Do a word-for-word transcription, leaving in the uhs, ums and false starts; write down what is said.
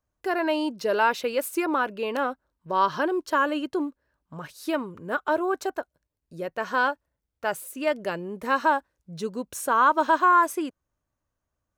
मळ्करनैजलाशयस्य मार्गेण वाहनं चालयितुं मह्यं न अरोचत, यतः तस्य गन्धः जुगुप्सावहः आसीत्।